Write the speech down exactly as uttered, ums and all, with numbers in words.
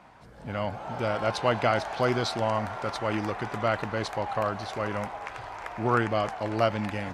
You know, that, that's why guys play this long. That's why you look at the back of baseball cards. That's why you don't worry about eleven games.